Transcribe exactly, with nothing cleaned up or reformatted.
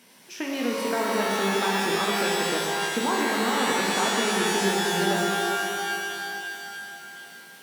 Що міру цікаво зараз американців, але все ж таки, чи може вона стати